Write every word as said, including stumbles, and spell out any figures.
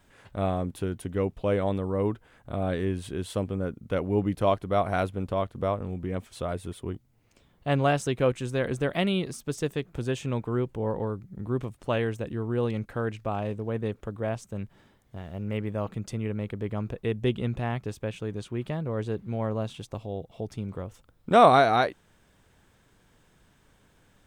um, to to go play on the road uh, is is something that, that will be talked about, has been talked about, and will be emphasized this week. And lastly, Coach, is there is there any specific positional group or, or group of players that you're really encouraged by the way they've progressed, and and maybe they'll continue to make a big um, a big impact, especially this weekend, or is it more or less just the whole whole team growth? No, I, I